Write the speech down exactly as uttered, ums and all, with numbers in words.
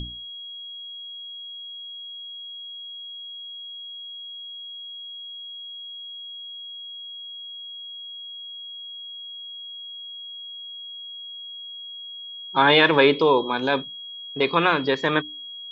हाँ यार, वही तो मतलब देखो ना, जैसे मैं